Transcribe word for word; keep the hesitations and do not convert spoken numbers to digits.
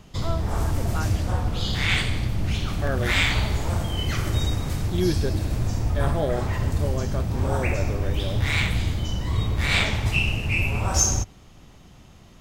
Hardly used it at home until I got the NORWeather radio.